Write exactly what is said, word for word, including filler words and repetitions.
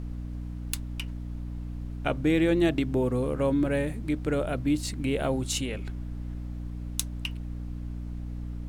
Abiriyo nyadiboro romre gi piero abich gi auchiel.